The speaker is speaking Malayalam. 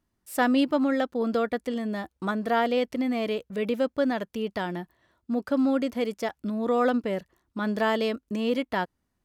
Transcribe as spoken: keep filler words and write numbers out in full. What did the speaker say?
സമീപമുള്ള പൂന്തോട്ടത്തിൽനിന്ന് മന്ത്രാലയത്തിന് നേരെ വെടിവെപ്പ് നടത്തിയിട്ടാണ് മുഖംമൂടി ധരിച്ച നൂറോളം പേർ മന്ത്രാലയം നേരിട്ടാ